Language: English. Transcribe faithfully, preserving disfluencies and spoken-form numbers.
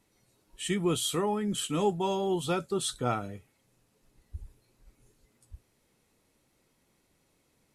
She was throwing snowballs at the sky.